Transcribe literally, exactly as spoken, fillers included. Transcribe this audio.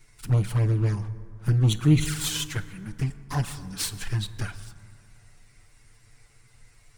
My father well, and was grief-stricken at the awfulness of his death.